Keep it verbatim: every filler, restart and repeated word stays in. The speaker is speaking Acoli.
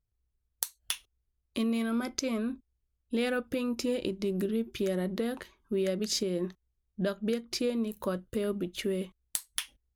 I nino matin lyeto piny tye i digri pyera dek wiye abicel dok byek tye ni kot pe obi cwe.